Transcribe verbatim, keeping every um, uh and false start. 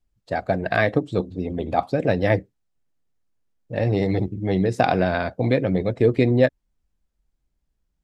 chả cần ai thúc giục gì, mình đọc rất là nhanh. Đấy thì mình mình mới sợ là không biết là mình có thiếu kiên nhẫn.